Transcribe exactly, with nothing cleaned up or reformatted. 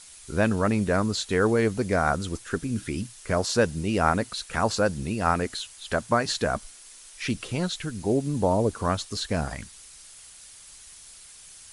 Then running down the stairway of the gods with tripping feet, chalcedony, onyx, chalcedony, onyx, step by step, she cast her golden ball across the sky.